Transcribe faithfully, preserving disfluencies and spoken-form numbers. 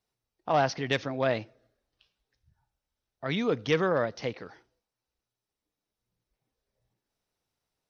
I'll ask it a different way. Are you a giver or a taker?